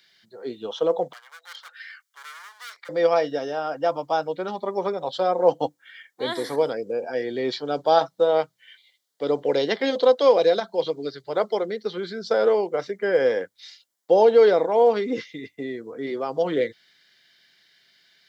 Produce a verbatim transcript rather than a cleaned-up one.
Yo y yo se lo acompañé con cosas, pero que me dijo: "Ay, ya, ya, ya, papá, ¿no tienes otra cosa que no sea arroz?". Entonces, bueno, ahí le ahí le hice una pasta, pero por ella es que yo trato de variar las cosas, porque si fuera por mí, te soy sincero, casi que pollo y arroz y y y vamos bien.